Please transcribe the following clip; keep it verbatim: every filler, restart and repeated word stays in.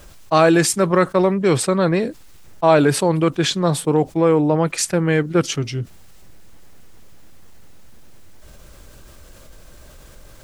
ailesine bırakalım diyorsan hani ailesi on dört yaşından sonra okula yollamak istemeyebilir çocuğu.